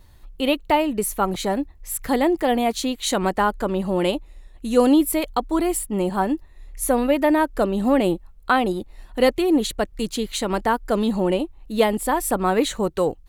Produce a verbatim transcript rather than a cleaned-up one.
Erectile dysfunction, स्खलन करण्याची क्षमता कमी होणे, योनीचे अपुरे स्नेहन, संवेदना कमी होणे आणि रति निष्पत्तीची क्षमता कमी होणे यांचा समावेश होतो.